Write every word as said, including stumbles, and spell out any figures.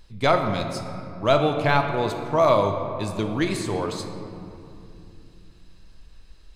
Governments, Rebel Capitalist Pro is the resource